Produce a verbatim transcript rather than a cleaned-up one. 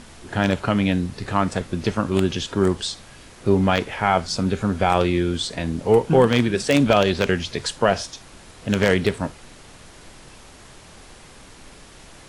kind of coming into contact with different religious groups who might have some different values, and or, or maybe the same values that are just expressed in a very different